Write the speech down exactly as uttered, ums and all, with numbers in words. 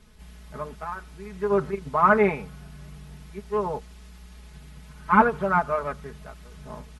এবং তার বীর্যবতী বাণী কিছু আলোচনা করবার চেষ্টা করতাম।